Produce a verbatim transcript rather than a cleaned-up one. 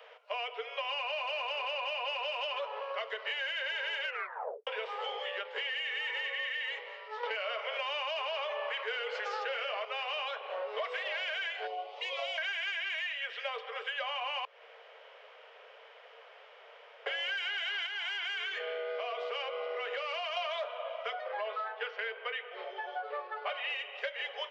Одна, как бель, рисует ты, темна, прибежище она, но же ей милей из нас друзья. А завтра я так просто же побегу, а ведь я бегу.